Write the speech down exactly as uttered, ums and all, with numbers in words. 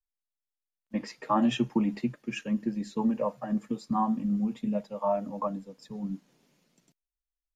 Mexikanische Politik beschränkte sich somit auf Einflussnahmen in multilateralen Organisationen.